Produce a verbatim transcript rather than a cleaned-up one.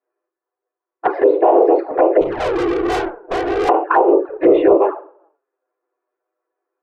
Els seus pares els converteixen en un nen, malalt i jove.